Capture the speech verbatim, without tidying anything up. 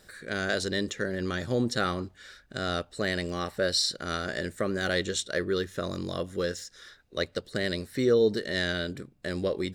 uh, as an intern in my hometown uh, planning office. Uh, and from that, I just, I really fell in love with like the planning field and, and what we